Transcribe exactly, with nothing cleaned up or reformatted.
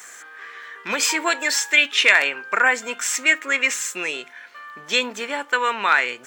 Мы сегодня встречаем праздник светлой весны, день девятого мая,